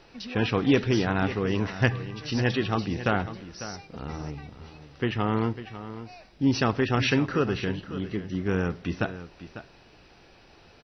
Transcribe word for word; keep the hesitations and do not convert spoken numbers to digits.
选手叶佩妍来说，应该今天这场比赛，呃，非常印象非常深刻的是一个一个比赛。